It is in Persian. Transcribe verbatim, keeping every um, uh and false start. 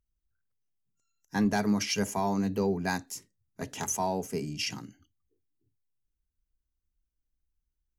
اندر مشرفان دولت و کفاف ایشان.